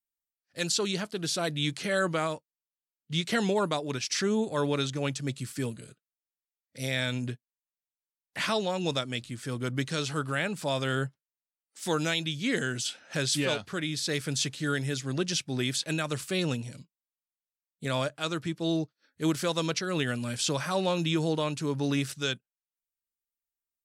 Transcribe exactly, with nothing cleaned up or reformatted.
And so you have to decide, do you care about, do you care more about what is true or what is going to make you feel good? And how long will that make you feel good? Because her grandfather for ninety years has yeah. felt pretty safe and secure in his religious beliefs, and now they're failing him. You know, other people, it would fail them much earlier in life. So how long do you hold on to a belief that